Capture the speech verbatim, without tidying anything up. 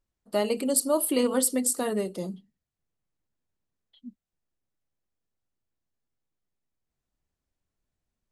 होता है, लेकिन उसमें वो फ्लेवर्स मिक्स कर देते हैं।